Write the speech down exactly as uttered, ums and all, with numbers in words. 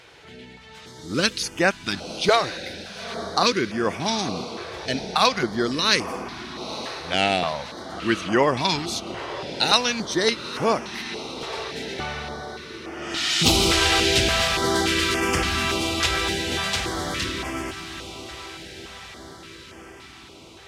Let's get the junk out of your home and out of your life. Now, with your host, Alan J. Cook.